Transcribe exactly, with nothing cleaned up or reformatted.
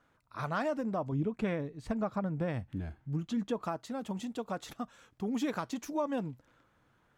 안 와야 된다 뭐 이렇게 생각하는데 네. 물질적 가치나 정신적 가치나 동시에 같이 추구하면